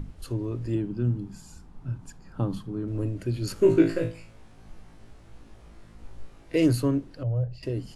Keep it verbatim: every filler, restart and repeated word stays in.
Solo diyebilir miyiz? Artık Han Solo'yu manitacı olarak. En son ama şey